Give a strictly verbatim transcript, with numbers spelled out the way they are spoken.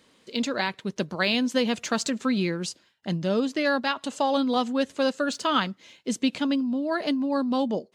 to interact with the brands they have trusted for years, and those they are about to fall in love with for the first time, is becoming more and more mobile.